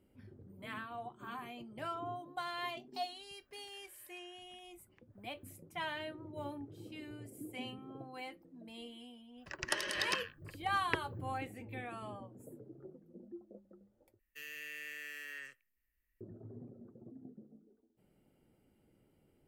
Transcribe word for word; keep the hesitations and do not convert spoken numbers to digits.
Now I know my A B Cs. Next time, won't you sing with me? Great job, boys and girls!